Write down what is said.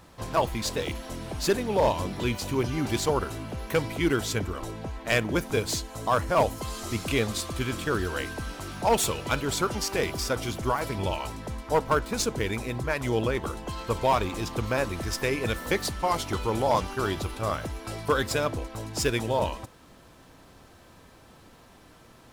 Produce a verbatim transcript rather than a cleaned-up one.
healthy state. Sitting long leads to a new disorder, computer syndrome. And with this, our health begins to deteriorate. Also, under certain states such as driving long or participating in manual labor, the body is demanding to stay in a fixed posture for long periods of time. For example, sitting long,